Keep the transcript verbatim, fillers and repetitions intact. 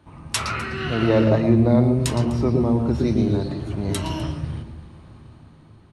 Lihat ayunan langsung mau ke sini latifnya.